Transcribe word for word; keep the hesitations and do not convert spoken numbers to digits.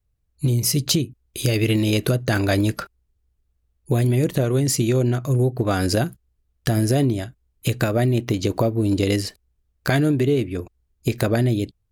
Ninsiki yabiire neyetwa Tanganyika. Wanyuma y'orutaro rw'ensi yoona orw'okubanza, Tanzania ekaba neetegekwa Bungereza kandi omu biro ebyo ekaba